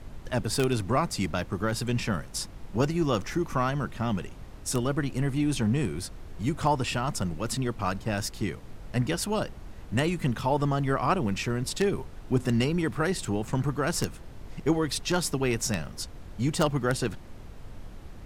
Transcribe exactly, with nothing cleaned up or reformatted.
Episode is brought to you by Progressive Insurance. Whether you love true crime or comedy, celebrity interviews or news, you call the shots on what's in your podcast queue. And guess what? Now you can call them on your auto insurance too, with the Name Your Price tool from Progressive. It works just the way it sounds. You tell Progressive,